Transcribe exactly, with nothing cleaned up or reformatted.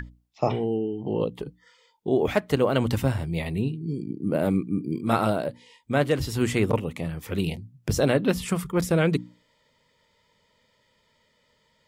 صح. و... وحتى لو أنا متفهم يعني ما ما, ما جلس أسوي شيء ضرك أنا فعليا، بس أنا جلس أشوفك بس أنا عندك